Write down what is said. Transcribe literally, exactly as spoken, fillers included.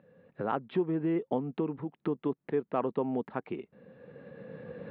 রাজ্যভেদে অন্তর্ভুক্ত তথ্যের তারতম্য থাকে।